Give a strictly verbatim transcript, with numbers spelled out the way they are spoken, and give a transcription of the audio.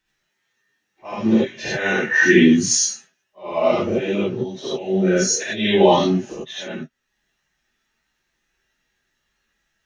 Public territories are available to almost anyone for ten